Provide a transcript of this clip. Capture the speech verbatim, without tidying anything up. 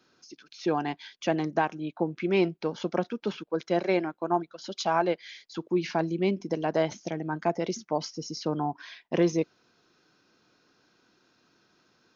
istituzione, cioè nel dargli compimento, soprattutto su quel terreno economico-sociale su cui i fallimenti della destra e le mancate risposte si sono rese